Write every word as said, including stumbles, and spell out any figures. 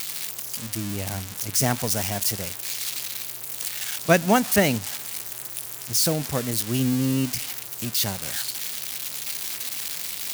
the um, examples I have today. But one thing that's so important is we need each other.